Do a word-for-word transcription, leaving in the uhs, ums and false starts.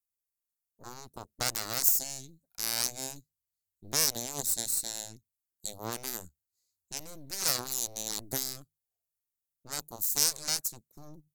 ó kò padà wá sí ayé. Bẹ́ẹ̀ ni yóò ṣe ṣe ìwọ náà. Inú bí àwọn ènìyàn gan, wọn kò fẹ́ láti kú.